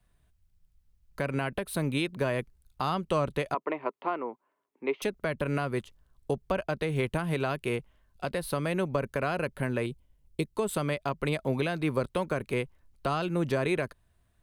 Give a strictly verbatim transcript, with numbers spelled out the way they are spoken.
ਕਰਨਾਟਕ ਸੰਗੀਤ ਗਾਇਕ ਆਮ ਤੌਰ 'ਤੇ ਆਪਣੇ ਹੱਥਾਂ ਨੂੰ ਨਿਸ਼ਚਿਤ ਪੈਟਰਨਾਂ ਵਿੱਚ ਉੱਪਰ ਅਤੇ ਹੇਠਾਂ ਹਿਲਾ ਕੇ ਅਤੇ ਸਮੇਂ ਨੂੰ ਬਰਕਰਾਰ ਰੱਖਣ ਲਈ ਇੱਕੋ ਸਮੇਂ ਆਪਣੀਆਂ ਉਂਗਲਾਂ ਦੀ ਵਰਤੋਂ ਕਰਕੇ ਤਾਲ ਨੂੰ ਜਾਰੀ ਰੱਖ।